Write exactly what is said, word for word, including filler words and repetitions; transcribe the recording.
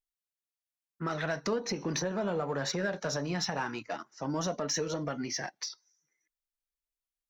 Malgrat tot s'hi conserva l'elaboració d'artesania ceràmica, famosa pels seus envernissats.